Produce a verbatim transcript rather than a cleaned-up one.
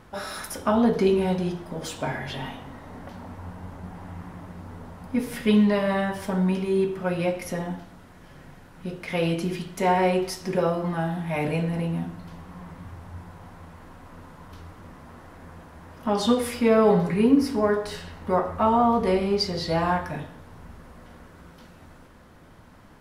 Alle dingen die kostbaar zijn. Je vrienden, familie, projecten, je creativiteit, dromen, herinneringen. Alsof je omringd wordt door al deze zaken.